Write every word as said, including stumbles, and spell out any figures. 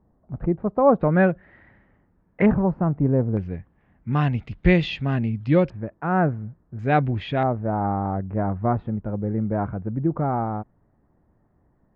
מתחיל לתפוס את הראש, אתה אומר, איך לא שמתי לב לזה? מה, אני טיפש? מה, אני אידיוט? ואז זה הבושה והגאווה שמתרבלים ביחד. זה בדיוק ה...